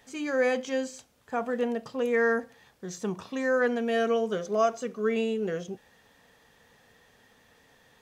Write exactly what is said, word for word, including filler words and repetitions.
See your edges covered in the clear. There's some clear in the middle. There's lots of green. There's